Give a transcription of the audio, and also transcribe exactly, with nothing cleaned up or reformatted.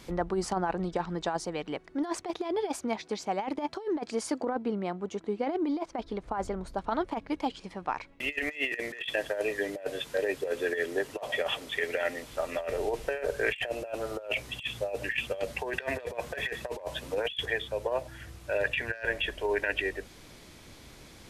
bu insanların nigahına icazə verilib. Münasibətlərini rəsmiləşdirsələr də, toy məclisi qura bilməyən bu cütlüklərə millət vəkili Fazil Mustafanın fərqli təklifi var. iyirmi iyirmi beş nəfərlik bir məclislərə icazə verilib, lap yaxın çevrənin insanları. Orada şənlənirlər iki saat, üç saat. Toydan qabaqda hesab açılır. Hesaba kimlərin ki toyuna gedib